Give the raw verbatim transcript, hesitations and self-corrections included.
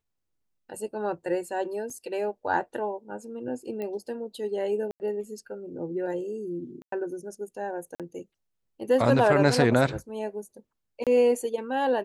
hace como tres años, creo, cuatro más o menos, y me gusta mucho. Ya he ido varias veces con mi novio ahí y a los dos nos gusta bastante. Entonces, ¿A pues dónde la fueron a verdad nos la desayunar? pasamos muy a gusto. Eh, se llama La